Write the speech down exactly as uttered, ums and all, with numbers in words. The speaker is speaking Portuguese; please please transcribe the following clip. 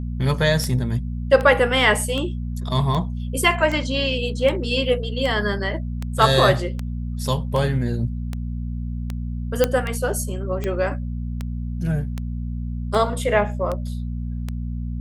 Meu pai é assim também. Teu pai também é assim? Aham. Isso é coisa de, de Emílio, Emiliana, né? Só É, pode. só pode mesmo. Mas eu também sou assim, não vou julgar. É. Amo tirar foto.